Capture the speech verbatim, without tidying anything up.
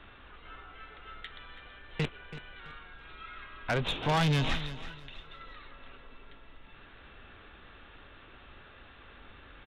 at its finest.